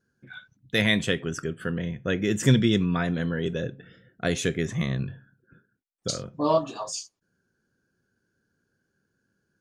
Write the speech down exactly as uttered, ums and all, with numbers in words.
The handshake was good for me. Like, it's gonna be in my memory that I shook his hand. So well, I'm jealous.